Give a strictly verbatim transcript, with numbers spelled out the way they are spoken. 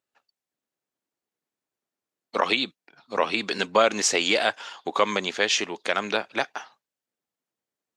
رهيب. رهيب ان بايرن سيئه وكمباني فاشل والكلام ده، لا.